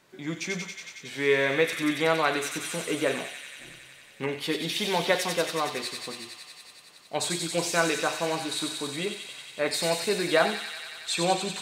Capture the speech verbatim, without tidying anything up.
YouTube, je vais mettre le lien dans la description également. Donc il filme en quatre cent quatre-vingts p ce produit. En ce qui concerne les performances de ce produit, elles sont entrées de gamme sur en tout